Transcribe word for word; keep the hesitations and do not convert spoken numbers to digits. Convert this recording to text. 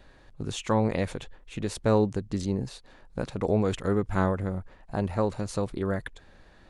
With a strong effort, she dispelled the dizziness that had almost overpowered her, and held herself erect.